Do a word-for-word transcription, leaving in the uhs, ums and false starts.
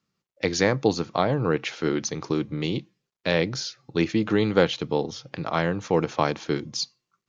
Examples of iron-rich foods include meat, eggs, leafy green vegetables, and iron-fortified foods.